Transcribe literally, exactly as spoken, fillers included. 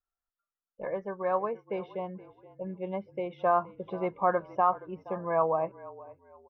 There is a railway station in Vinnytsia which is a part of South Eastern Railway.